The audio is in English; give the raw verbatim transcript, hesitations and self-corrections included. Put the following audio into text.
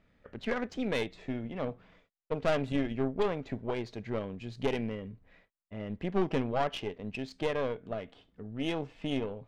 But you have a teammate who, you know, sometimes you, you're willing to waste a drone, just get him in. And people can watch it and just get a, like, a real feel